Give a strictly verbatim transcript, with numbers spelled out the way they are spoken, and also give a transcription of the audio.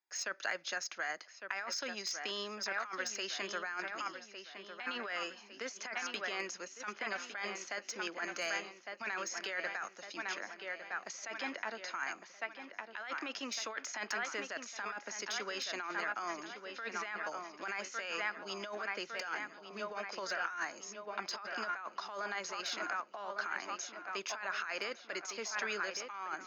excerpt I've just read. I also use themes or conversations around me. Anyway, this text begins with something a friend said to me one day when I was scared about the future. A second at a time. I like making short sentences that sum up a situation on their own. For example, when I say, we know what they've done, we won't close our eyes, I'm talking about colonization of all kinds. They try to hide it, but its history lives on.